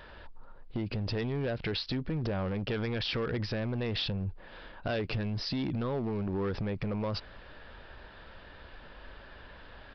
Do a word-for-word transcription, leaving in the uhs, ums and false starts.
he continued after stooping down and giving a short examination. "I can see no wound worth making a muss.